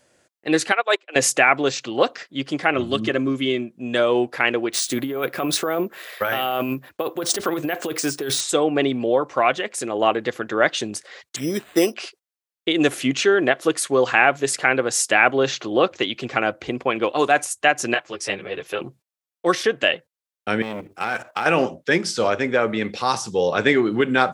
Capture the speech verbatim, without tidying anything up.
And there's kind of like an established look. You can kind of mm-hmm. look at a movie and know kind of which studio it comes from. Right. Um, but what's different with Netflix is there's so many more projects in a lot of different directions. Do you think in the future Netflix will have this kind of established look that you can kind of pinpoint and go, oh, that's that's a Netflix animated film? Or should they? I mean, I, I don't think so. I think that would be impossible. I think it would not